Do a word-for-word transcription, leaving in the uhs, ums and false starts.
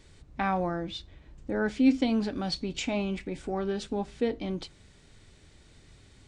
hours. There are a few things that must be changed before this will fit into